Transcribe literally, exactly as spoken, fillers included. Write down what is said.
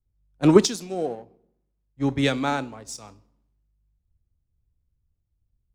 And which is more, you'll be a man, my son.